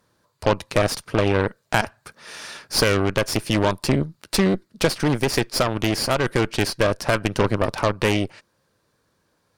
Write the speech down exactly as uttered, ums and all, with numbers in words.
podcast player app. So that's if you want to to just revisit some of these other coaches that have been talking about how they